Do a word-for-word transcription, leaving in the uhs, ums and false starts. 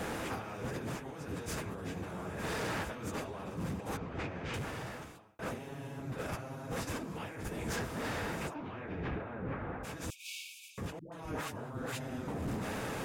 Uh, there was a disk conversion done on it. That was a lot of the bulk of my cash. And uh, just minor things. Just minor things. Uh, this door lock firmware and